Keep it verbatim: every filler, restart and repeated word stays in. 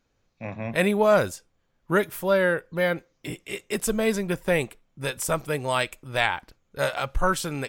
Mm-hmm. And he was. Ric Flair, man, it, it's amazing to think that something like that, a, a person